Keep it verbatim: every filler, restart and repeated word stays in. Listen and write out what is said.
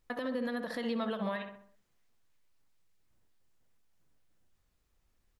اعتمد ان انا ادخل لي مبلغ معين.